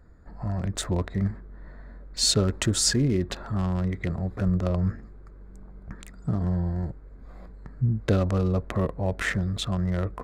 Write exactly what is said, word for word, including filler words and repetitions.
uh, it's working. So to see it, uh, you can open the uh, developer options on your